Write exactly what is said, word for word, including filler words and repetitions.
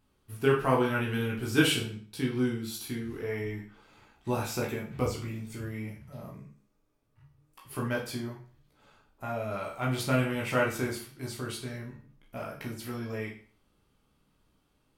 they're probably not even in a position to lose to a last second buzzer beating three um, for Metu. Uh, I'm just not even going to try to say his, his first name because uh, it's really late.